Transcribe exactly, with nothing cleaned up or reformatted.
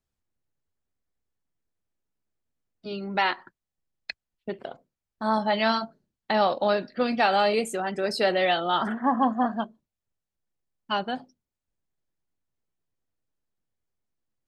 明白，是的。啊，反正，哎呦，我终于找到一个喜欢哲学的人了。好的。